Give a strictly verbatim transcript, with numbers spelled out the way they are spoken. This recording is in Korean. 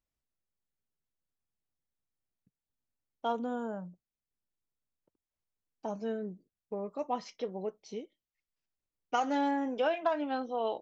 나는, 나는 뭘까? 맛있게 먹었지? 나는 여행 다니면서